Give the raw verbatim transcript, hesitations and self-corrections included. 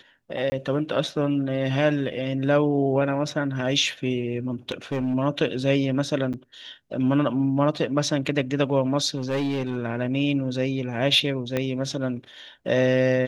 آه، طب انت اصلا آه، هل يعني لو انا مثلا هعيش في منطق في مناطق زي مثلا من- مناطق مثلا كده جديدة جوه مصر زي العلمين وزي العاشر وزي مثلا